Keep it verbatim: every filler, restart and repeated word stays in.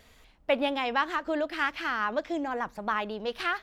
เป็นยังไงบ้างคะคุณลูกค้าค่ะเมื่อคืนนอนหลับสบายดีไหมคะ